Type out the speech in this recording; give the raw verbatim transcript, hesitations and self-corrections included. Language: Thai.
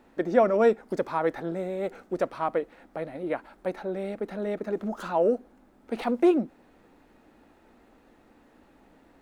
ไปเที่ยวนะเว้ยกูจะพาไปทะเลกูจะพาไปไปไหนอีกอะไปทะเลไปทะเลไปทะเลภูเขาไปแคมปิ้ง